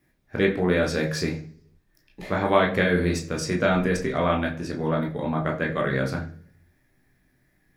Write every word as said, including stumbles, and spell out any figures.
ripuliaseksi. Vähän vaikea yhdistää. Sitä on tietysti alan nettisivuilla niin kuin oma kategoriansa.